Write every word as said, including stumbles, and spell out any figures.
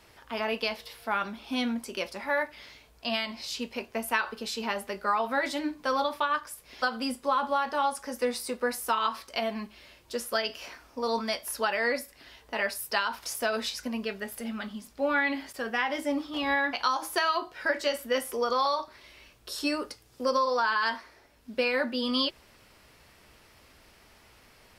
I got a gift from him to give to her, and she picked this out because she has the girl version, the little fox. Love these blah blah dolls because they're super soft and just like little knit sweaters that are stuffed. So she's gonna give this to him when he's born. So that is in here. I also purchased this little cute little uh, bear beanie.